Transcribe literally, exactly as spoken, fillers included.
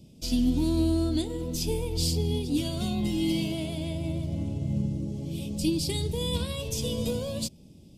信我们前世有约，今生的爱情故事。